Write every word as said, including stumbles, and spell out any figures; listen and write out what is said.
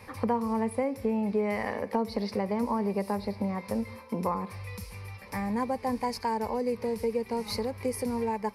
Xudo xolasa, keyingi topshirishlarda ham oliyga topshirish niyatim bor. Navbatdan tashqari oliy toifaga topshirib, test sinovlarida